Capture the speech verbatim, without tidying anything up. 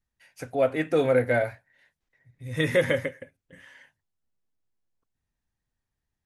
Sekuat itu mereka.